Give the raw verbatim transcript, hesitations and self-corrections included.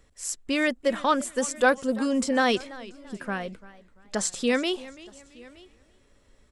"Spirit that haunts this dark lagoon tonight," he cried, "dost hear me?"